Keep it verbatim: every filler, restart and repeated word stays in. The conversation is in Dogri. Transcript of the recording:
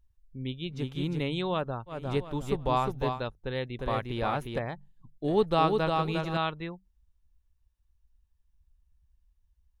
मिगी यकीन नेईं होआ दा जे तुस बास दे दफतरै दी पार्टी आस्तै ओह् दागदार कमीज ला 'रदे ओ।